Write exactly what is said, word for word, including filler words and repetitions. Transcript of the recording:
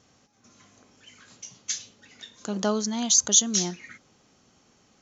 когда узнаешь скажи мне